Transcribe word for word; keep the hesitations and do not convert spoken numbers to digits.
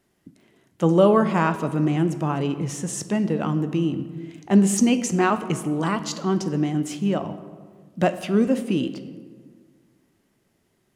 The lower half of a man's body is suspended on the beam, and the snake's mouth is latched onto the man's heel. But through the feet,